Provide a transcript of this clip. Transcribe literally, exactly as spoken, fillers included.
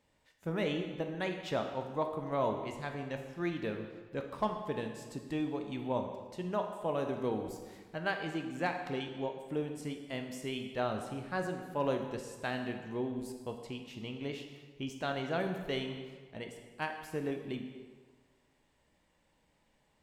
For me, the nature of rock and roll is having the freedom, the confidence to do what you want, to not follow the rules. And that is exactly what Fluency M C does. He hasn't followed the standard rules of teaching English. He's done his own thing, and it's absolutely